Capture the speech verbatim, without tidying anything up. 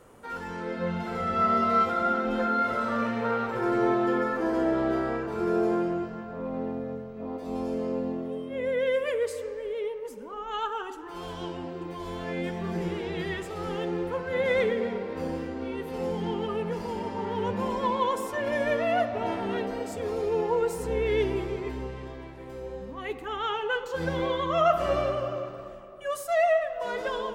Gallant lover, you say my love